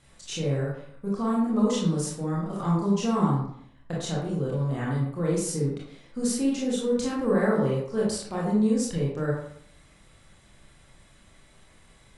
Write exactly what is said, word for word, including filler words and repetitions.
chair reclined the motionless form of Uncle John, a chubby little man in a gray suit, whose features were temporarily eclipsed by the newspaper.